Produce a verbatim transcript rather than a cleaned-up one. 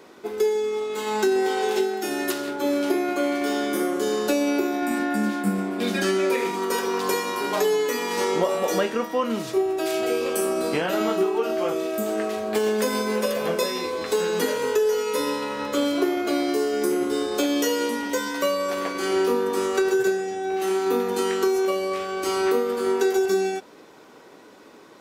Microphone. Kaya naman doon pa.